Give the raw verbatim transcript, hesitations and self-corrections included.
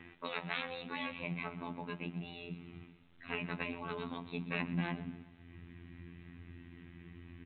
พวกอาจารย์นี้ก็ยังเห็นทำตัวปกติดีใครจะไปรู้แล้วว่าเขาคิดแบบนั้น